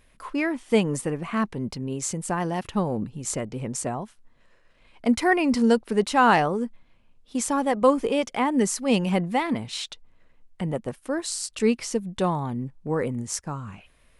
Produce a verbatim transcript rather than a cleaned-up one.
"Queer things that have happened to me since I left home," he said to himself. And turning to look for the child, he saw that both it and the swing had vanished, and that the first streaks of dawn were in the sky.